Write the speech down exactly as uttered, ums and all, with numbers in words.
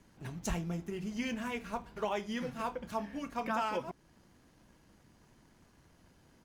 น้ำใจไมตรีที่ยื่นให้ครับรอยยิ้มครับคำพูดคำจา